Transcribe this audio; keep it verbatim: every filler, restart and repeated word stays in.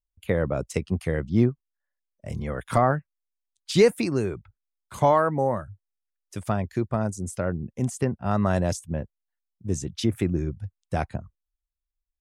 care about taking care of you and your car. Jiffy Lube, car more. To find coupons and start an instant online estimate, visit jiffy lube dot com.